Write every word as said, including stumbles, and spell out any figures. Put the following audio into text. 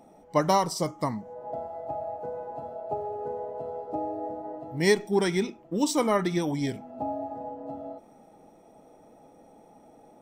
படார் சத்தம். மேற்கூரையில் ஊசலாடிய உயிர்.